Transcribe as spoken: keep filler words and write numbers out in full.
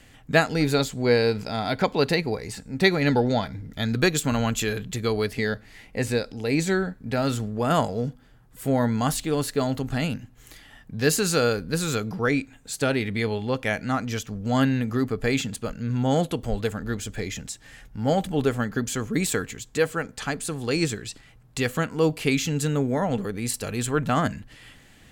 that leaves us with uh, a couple of takeaways. Takeaway number one, and the biggest one I want you to go with here, is that laser does well for musculoskeletal pain. This is a this is a great study to be able to look at not just one group of patients, but multiple different groups of patients, multiple different groups of researchers, different types of lasers, different locations in the world where these studies were done.